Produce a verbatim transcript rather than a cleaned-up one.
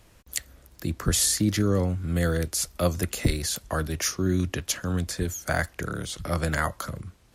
The procedural merits of the case are the true determinative factors of an outcome.